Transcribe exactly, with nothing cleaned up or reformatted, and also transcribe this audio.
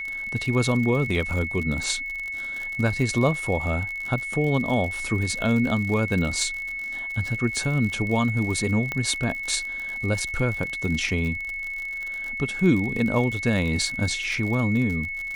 that he was unworthy of her goodness, that his love for her had fallen off through his own unworthiness, and had returned to one who was in all respects less perfect than she, but who, in old days, as she well knew,